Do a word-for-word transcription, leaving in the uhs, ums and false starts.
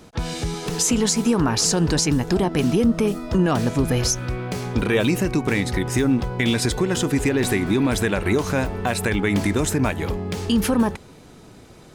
Si los idiomas son tu asignatura pendiente, no lo dudes. Realiza tu preinscripción en las escuelas oficiales de idiomas de La Rioja hasta el veintidós de mayo. Infórmate